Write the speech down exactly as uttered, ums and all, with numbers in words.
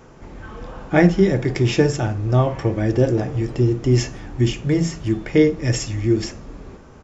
I T applications are now provided like utilities, which means you pay as you use.